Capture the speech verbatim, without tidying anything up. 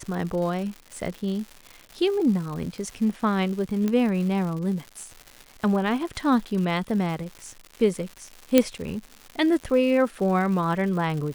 "My boy," said he, "human knowledge is confined within very narrow limits, and when I have taught you mathematics, physics, history, and the three or four modern languages